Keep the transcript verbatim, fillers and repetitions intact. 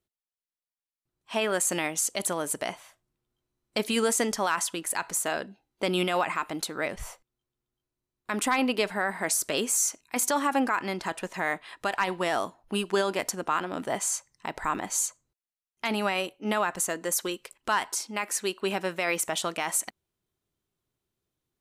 Hey listeners, it's Elizabeth. If you listened to last week's episode, then you know what happened to Ruth. I'm trying to give her her space. I still haven't gotten in touch with her, but I will. We will get to the bottom of this, I promise. Anyway, no episode this week, but next week we have a very special guest.